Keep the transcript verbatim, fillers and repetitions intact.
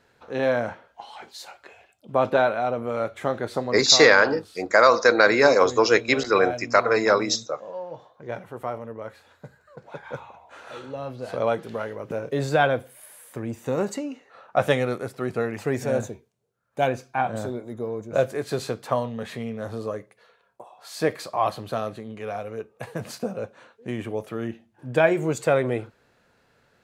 Yeah. Oh, it's so good. About that out of a trunk of someone's car. Eixe any encara alternaria els dos equips de l'entitat reialista. Oh, I got it for five hundred bucks. Wow, I love that. So I like to brag about that. Is that a three thirty? I think it is three thirty. three thirty. Yeah. That is absolutely yeah. gorgeous. That's it's just a tone machine. This is like six awesome sounds you can get out of it instead of the usual three. Dave was telling me